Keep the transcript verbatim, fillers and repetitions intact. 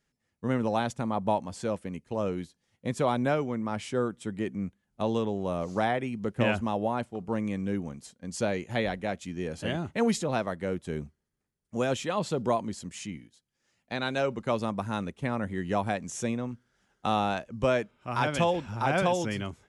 remember the last time I bought myself any clothes. And so I know when my shirts are getting a little uh, ratty because yeah. my wife will bring in new ones and say, hey, I got you this. And, yeah. and we still have our go-to. Well, she also brought me some shoes. And I know because I'm behind the counter here, y'all hadn't seen them. Uh, but I, I told I, I told seen them.